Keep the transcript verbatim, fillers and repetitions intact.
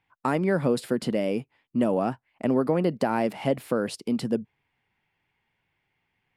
I'm your host for today, Noah, and we're going to dive headfirst into the